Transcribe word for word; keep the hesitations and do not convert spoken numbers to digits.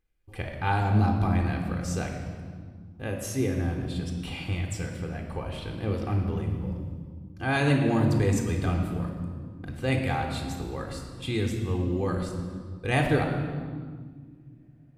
Okay, I'm not buying that for a second. That C N N is just cancer for that question. It was unbelievable. I think Warren's basically done for. And thank God she's the worst. She is the worst. But after...